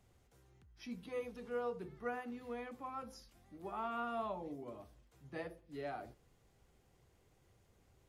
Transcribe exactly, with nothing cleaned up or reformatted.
She gave the girl the brand new AirPods? Wow! That, yeah.